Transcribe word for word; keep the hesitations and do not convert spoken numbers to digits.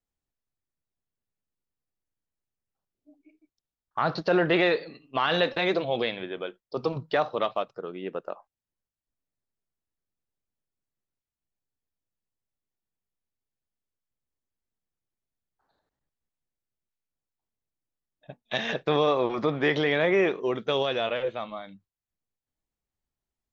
हाँ तो चलो ठीक है, मान लेते हैं कि तुम हो गए इनविजिबल, तो तुम क्या खुराफात करोगे ये बताओ। तो वो वो तो देख लेंगे ना कि उड़ता हुआ जा रहा है सामान।